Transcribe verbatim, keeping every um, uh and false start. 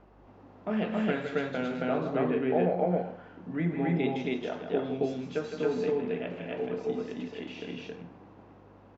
I had friends friends who downgraded or, or remortgaged their homes just so they can have an overseas education.